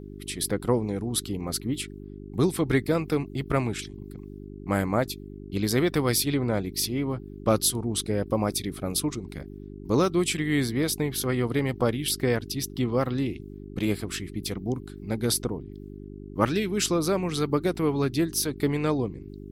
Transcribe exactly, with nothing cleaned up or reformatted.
чистокровный русский москвич, был фабрикантом и промышленником. Моя мать, Елизавета Васильевна Алексеева, по отцу русская, по матери француженка, была дочерью известной в свое время парижской артистки Варлей, приехавшей в Петербург на гастроли. Варлей вышла замуж за богатого владельца каменоломен.